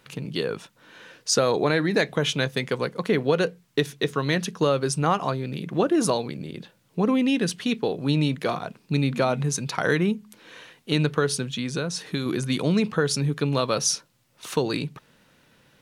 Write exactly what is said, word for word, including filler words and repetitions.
can give. So when I read that question, I think of like, okay, what if if romantic love is not all you need? What is all we need? What do we need as people? We need God. We need God in his entirety, in the person of Jesus, who is the only person who can love us fully.